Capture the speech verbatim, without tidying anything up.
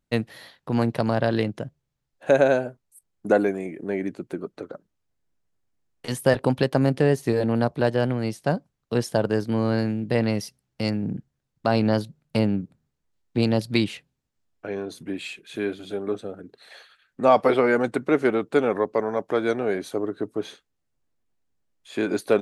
en, como en cámara lenta. Dale, ne- negrito, te toca. Estar completamente vestido en una playa nudista o estar desnudo en Venecia, en Vainas, en Venus Beach. Pines Beach, sí, eso es en Los Ángeles. No, pues obviamente prefiero tener ropa en una playa nudista porque pues sí, estar